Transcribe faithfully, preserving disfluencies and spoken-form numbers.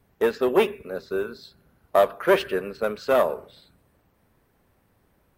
is the weaknesses of Christians themselves.